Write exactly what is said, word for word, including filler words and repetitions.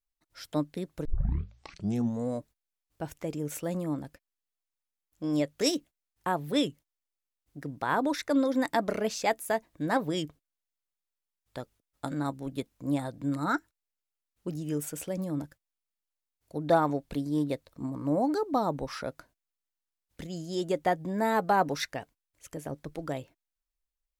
«Что ты при... к нему», — повторил слоненок. «Не ты, а вы. К бабушкам нужно обращаться на «вы». «Так она будет не одна?» — удивился слоненок. «К удаву приедет много бабушек?» «Приедет одна бабушка», — сказал попугай.